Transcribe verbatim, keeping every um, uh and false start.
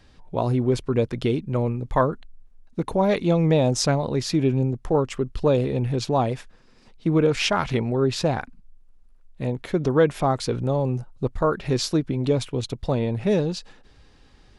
While he whispered at the gate, knowing the part, the quiet young man silently seated in the porch would play in his life, he would have shot him where he sat. And could the Red Fox have known the part his sleeping guest was to play in his,